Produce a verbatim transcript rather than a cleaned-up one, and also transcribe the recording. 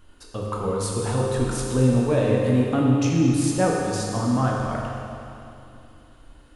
of course, would help to explain away any undue stoutness on my part.